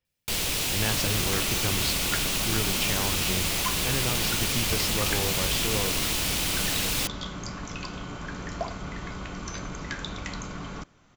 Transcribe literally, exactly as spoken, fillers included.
And that's, I think, where it becomes really challenging. And then obviously the deepest level of our soil.